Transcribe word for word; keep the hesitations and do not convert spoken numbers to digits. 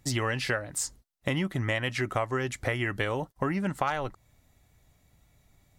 is your insurance. And you can manage your coverage, pay your bill, or even file a